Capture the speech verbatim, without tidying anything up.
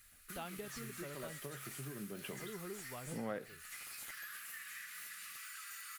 तांड्यातील कळपांची हळूहळू वाढत.